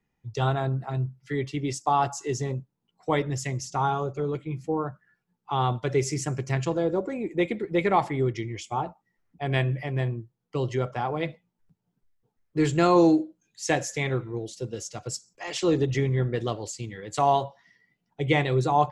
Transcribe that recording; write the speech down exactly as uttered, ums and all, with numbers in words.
done on, on for your T V spots isn't quite in the same style that they're looking for, um, but they see some potential there, they'll bring you, they could they could offer you a junior spot and then and then build you up that way. There's no set standard rules to this stuff, especially the junior, mid-level, senior. It's all, again, it was all